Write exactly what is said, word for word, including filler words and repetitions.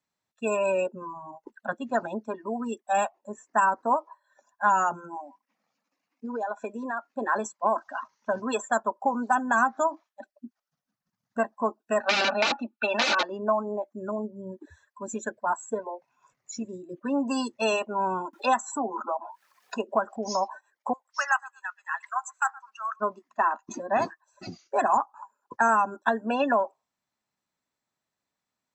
che mh, praticamente lui è, è stato, um, lui ha la fedina penale sporca, cioè lui è stato condannato per, per, per reati penali, non, non come si dice qua, civili, quindi è, mh, è assurdo che qualcuno con quella fedina penale non si fa un giorno di carcere, però um, almeno